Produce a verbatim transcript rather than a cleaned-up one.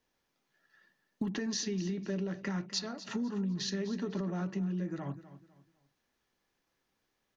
Utensili per la caccia furono in seguito trovati nelle grotte.